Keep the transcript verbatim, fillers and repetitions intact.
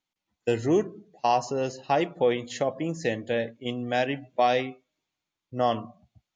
The route passes High Point Shopping Centre in Maribyrnong.